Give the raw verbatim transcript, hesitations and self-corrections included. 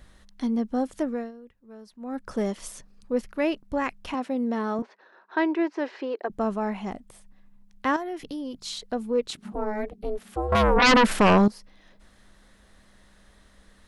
And above the road rose more cliffs, with great black cavern mouths hundreds of feet above our heads, out of each of which poured in four waterfalls